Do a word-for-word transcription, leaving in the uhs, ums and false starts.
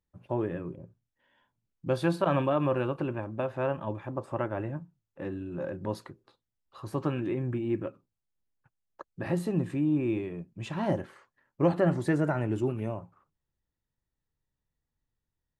قوي قوي يعني. بس يا اسطى انا بقى من الرياضات اللي بحبها فعلا او بحب اتفرج عليها ال- الباسكت، خاصة الام بي اي بقى. بحس ان في، مش عارف، روح تنافسية زاد عن اللزوم يا.